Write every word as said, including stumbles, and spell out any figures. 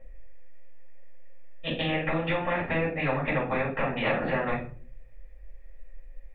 Y, y el Don John Master, digamos que no puede cambiar, o sea, no es